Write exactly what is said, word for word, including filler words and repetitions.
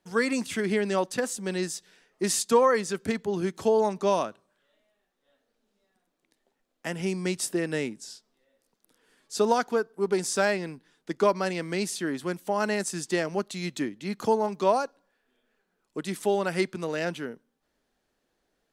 reading through here in the Old Testament is, is stories of people who call on God and He meets their needs. So like what we've been saying in the God, Money and Me series, when finance is down, what do you do? Do you call on God or do you fall in a heap in the lounge room?